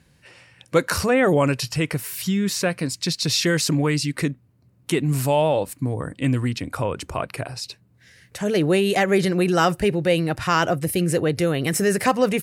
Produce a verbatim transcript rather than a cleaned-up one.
But Claire wanted to take a few seconds just to share some ways you could get involved more in the Regent College podcast. Totally. We at Regent, we love people being a part of the things that we're doing. And so there's a couple of different